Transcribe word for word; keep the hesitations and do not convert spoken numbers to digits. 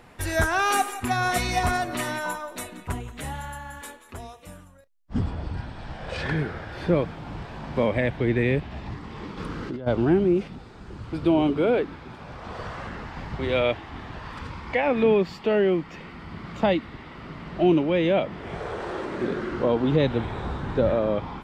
So, about halfway there. We got Remy, who's doing good. We uh got a little stereotype on the way up. Well, we had the the uh